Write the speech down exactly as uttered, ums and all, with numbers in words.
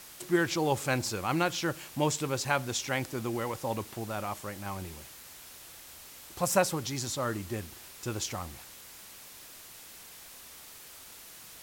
spiritual offensive. I'm not sure most of us have the strength or the wherewithal to pull that off right now anyway. Plus, that's what Jesus already did to the strong man.